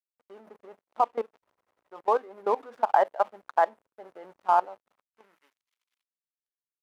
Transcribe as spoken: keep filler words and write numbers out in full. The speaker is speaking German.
den Begriff Topic sowohl in logischer als auch in transzendentaler Subjektivität.